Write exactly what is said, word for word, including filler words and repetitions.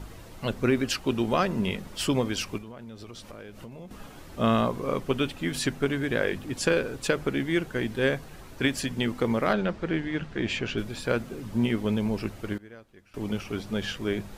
При відшкодуванні, сума відшкодування зростає, тому податківці перевіряють. І це, ця перевірка йде тридцять днів камеральна перевірка, і ще шістдесят днів вони можуть перевіряти, якщо вони щось знайшли